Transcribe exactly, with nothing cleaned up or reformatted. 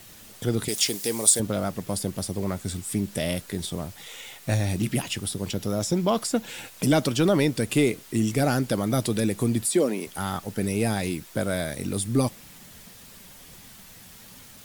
credo che Centemero sempre aveva proposta in passato una anche sul fintech, insomma eh, gli piace questo concetto della sandbox. E l'altro aggiornamento è che il garante ha mandato delle condizioni a OpenAI per eh, lo sblocco